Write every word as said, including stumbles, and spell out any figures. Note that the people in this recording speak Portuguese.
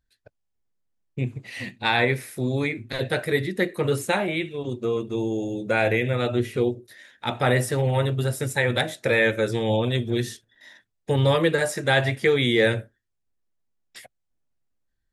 Aí fui. eh, Tu acredita que quando eu saí do, do, do- da arena lá do show, apareceu um ônibus assim, saiu das trevas, um ônibus com o nome da cidade que eu ia.